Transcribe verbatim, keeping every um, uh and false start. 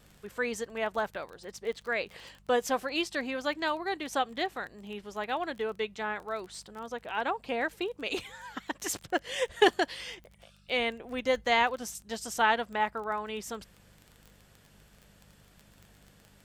We freeze it and we have leftovers. It's it's great. But so for Easter, he was like, no, we're going to do something different. And he was like, I want to do a big giant roast. And I was like, I don't care. Feed me. just And we did that with a, just a side of macaroni, some